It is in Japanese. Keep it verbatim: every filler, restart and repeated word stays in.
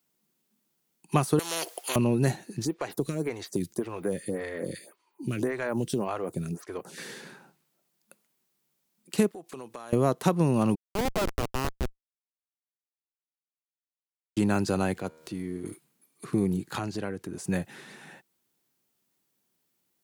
まあそれもあのねジッパー一からげにして言ってるので、えーまあ、例外はもちろんあるわけなんですけど、 K-ポップ の場合は多分あのグローバルななんじゃないかっていうふうに感じられてですね、